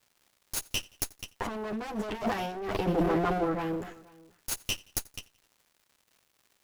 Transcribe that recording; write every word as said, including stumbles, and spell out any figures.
Ang'o madhore ahinya e boma ma Murang'a?